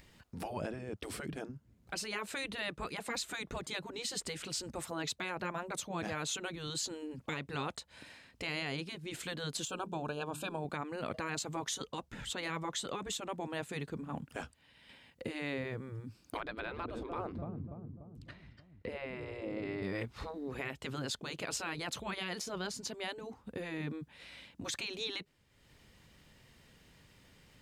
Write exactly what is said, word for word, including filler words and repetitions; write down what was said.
Hvor er det, du er født henne? Altså, jeg er, født på, jeg er faktisk født på Diakonissestiftelsen på Frederiksberg. Der er mange, der tror, at jeg er sønderjyde sådan by blood. Det er jeg ikke. Vi flyttede til Sønderborg, da jeg var fem år gammel, og der er jeg så vokset op. Så jeg er vokset op i Sønderborg, men jeg er født i København. Ja. Øhm, hvordan, hvordan var du som barn? Øh, puh, ja, det ved jeg sgu ikke. Altså, jeg tror, jeg altid har været sådan, som jeg er nu. Øh, måske lige lidt